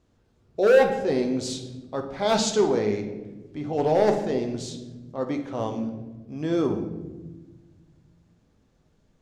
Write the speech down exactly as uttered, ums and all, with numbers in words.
Old things are passed away. Behold, all things are become new.